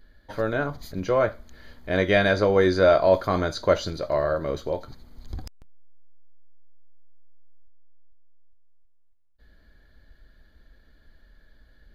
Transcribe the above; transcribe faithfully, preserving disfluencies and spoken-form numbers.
for now. Enjoy. And again, as always, uh, all comments, questions are most welcome.